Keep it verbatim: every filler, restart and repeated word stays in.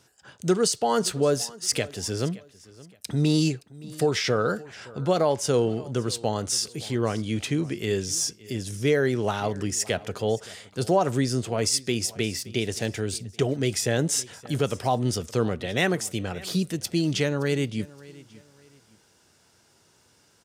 The response was skepticism. Me, for sure, but also the response here on YouTube is is very loudly skeptical. There's a lot of reasons why space-based data centers don't make sense. You've got the problems of thermodynamics, the amount of heat that's being generated. You've